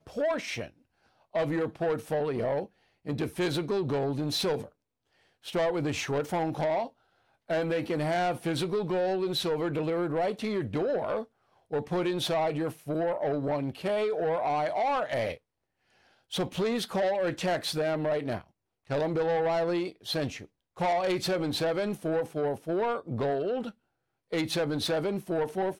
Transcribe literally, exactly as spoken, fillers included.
portion of your portfolio into physical gold and silver. Start with a short phone call, and they can have physical gold and silver delivered right to your door or put inside your four oh one k or I R A. So please call or text them right now. Tell them Bill O'Reilly sent you. Call eight seven seven, four four four, GOLD, eight seven seven, four four